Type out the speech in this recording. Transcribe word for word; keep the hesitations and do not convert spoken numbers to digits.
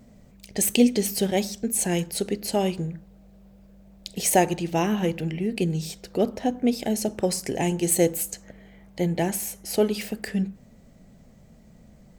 Das gilt es zur rechten Zeit zu bezeugen. Ich sage die Wahrheit und lüge nicht. Gott hat mich als Apostel eingesetzt, denn das soll ich verkünden.